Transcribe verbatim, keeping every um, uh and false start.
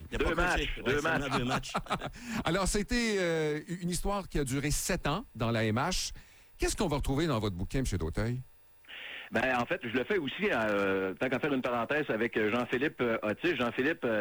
Il deux, matchs, deux, ouais, matchs. deux matchs. Alors, c'était euh, une histoire qui a duré sept ans dans la M H. Qu'est-ce qu'on va retrouver dans votre bouquin, M. Dauteuil? Ben, en fait, je le fais aussi, euh, tant qu'à faire une parenthèse avec Jean-Philippe euh, Otis. Jean-Philippe... Euh,